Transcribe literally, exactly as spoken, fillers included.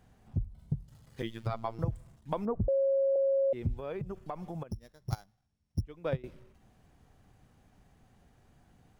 thì chúng ta bấm nút bấm nút nghiệm với nút bấm của mình nha các bạn. Chuẩn bị.